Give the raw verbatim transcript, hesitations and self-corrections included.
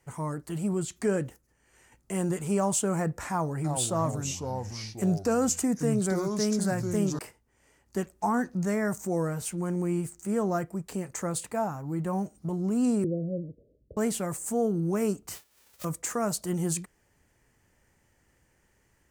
heart, that he was good, and that he also had power. He was sovereign. sovereign. And those two things and are the things I things think that aren't there for us when we feel like we can't trust God. We don't believe or place our full weight of trust in His.